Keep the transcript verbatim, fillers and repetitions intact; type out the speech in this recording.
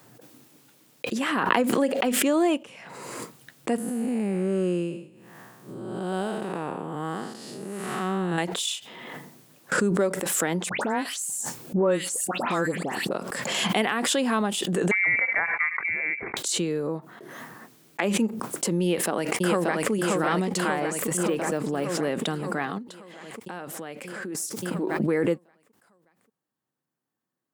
yeah, I like, I feel like that's much Who Broke the French Press was part of that book. And actually how much the, the to, I think to me, it felt like correctly dramatized the stakes of life lived on the ground of like, who's, who, where did